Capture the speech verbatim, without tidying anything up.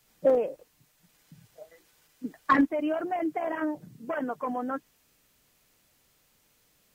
Eh, anteriormente eran, bueno, como no